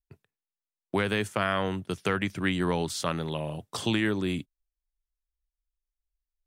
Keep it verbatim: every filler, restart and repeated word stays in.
where they found the thirty-three-year-old son-in-law clearly